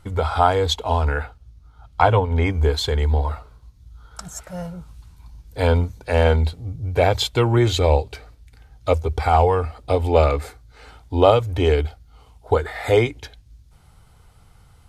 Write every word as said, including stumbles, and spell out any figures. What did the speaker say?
the highest honor. I don't need this anymore. That's good. And and that's the result of the power of love. Love did what hate